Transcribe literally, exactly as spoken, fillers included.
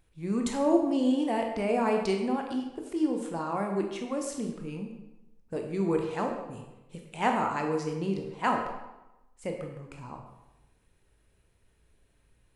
You told me that day I did not eat the field flower in which you were sleeping, that you would help me if ever I was in need of help, said Brindle Cow.